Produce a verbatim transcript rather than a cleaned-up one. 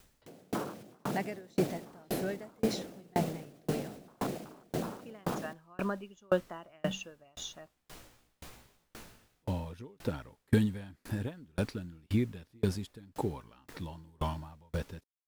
Megerősítette a földet is, hogy meg ne induljon. kilencvenharmadik Zsoltár első verse. A Zsoltárok könyve rendületlenül hirdeti az Isten korlátlan uralmába vetett